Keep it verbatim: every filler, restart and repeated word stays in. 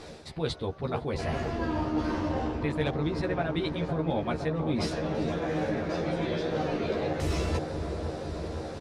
Expuesto por la jueza. Desde la provincia de Manabí informó Marcelo Ruiz.